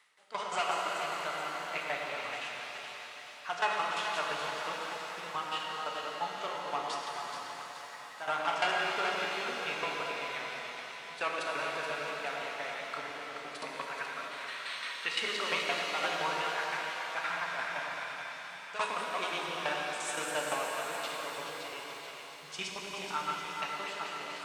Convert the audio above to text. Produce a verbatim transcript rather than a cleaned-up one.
কত হাজার একটা একটা মানুষ, হাজার মানুষ যাদের মতো, কিন্তু মানুষ তাদের অন্তর মানুষ, তারা হাজার ভিতরে এই কোম্পানিকে জনসাধারণের জন্য আমি একটা খুব সম্পদ থাকার পারি, তো সেরকমই তাদের মনে তখন এই জীবনকে আমি এত শান্তি